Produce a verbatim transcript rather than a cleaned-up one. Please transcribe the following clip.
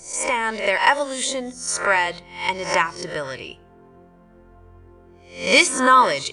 stand their evolution, spread, and adaptability. This knowledge